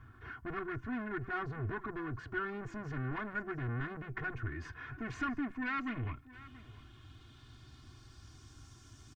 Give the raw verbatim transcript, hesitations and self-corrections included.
With over three hundred thousand bookable experiences in one hundred ninety countries, there's something for everyone.